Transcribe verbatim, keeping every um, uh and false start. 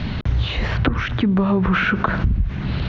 частушки бабушек.